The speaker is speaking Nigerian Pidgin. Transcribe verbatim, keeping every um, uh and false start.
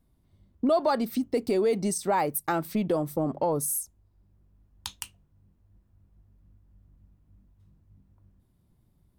Nobody fit take away dis right and freedom from us.